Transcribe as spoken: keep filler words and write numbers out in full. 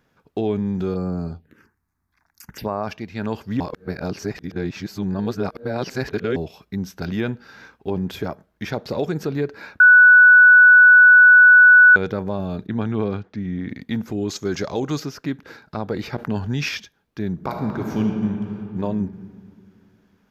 Und äh, zwar steht hier noch, wie man muss auch installieren. Und ja, ich habe es auch installiert. Da waren immer nur die Infos, welche Autos es gibt, aber ich habe noch nicht den Button gefunden, Non